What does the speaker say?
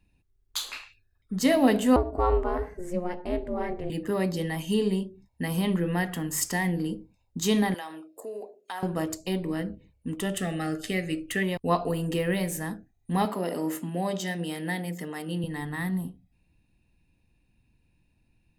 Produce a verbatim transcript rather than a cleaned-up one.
Je, wajua kwamba Ziwa Edward lilipewa jina hili na Henry Morton Stanley, jina la mkuu Albert Edward, mtoto wa Malkia Victoria wa Uingereza, mwaka wa elfu moja mia nane themanini na nane?